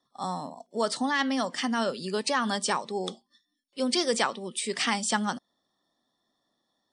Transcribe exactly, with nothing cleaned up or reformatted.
呃，我从来没有看到有一个这样的角度，用这个角度去看香港的。